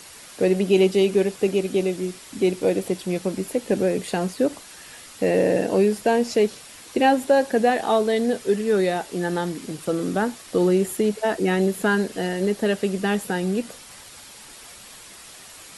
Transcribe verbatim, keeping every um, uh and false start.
Böyle bir geleceği görüp de geri gelebil gelip öyle seçim yapabilsek de böyle bir şans yok. Ee, o yüzden şey biraz da kader ağlarını örüyor ya inanan bir insanım ben. Dolayısıyla yani sen e, ne tarafa gidersen git